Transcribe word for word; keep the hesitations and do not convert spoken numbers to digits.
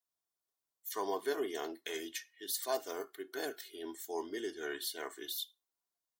From a very young age his father prepared him for military service.